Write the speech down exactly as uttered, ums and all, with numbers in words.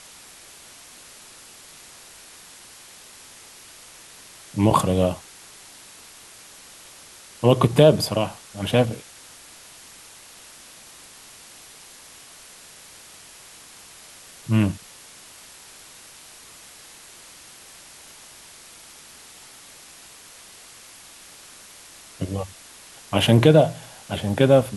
المخرج اه. هو الكتاب بصراحة انا شايف. امم. بالظبط. عشان كده عشان كده